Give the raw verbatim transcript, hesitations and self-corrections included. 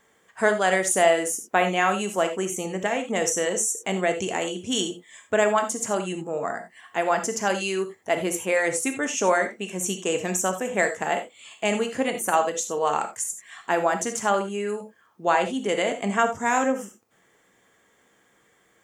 Her letter says, by now you've likely seen the diagnosis and read the I E P, but I want to tell you more. I want to tell you that his hair is super short because he gave himself a haircut and we couldn't salvage the locks. I want to tell you why he did it and how proud of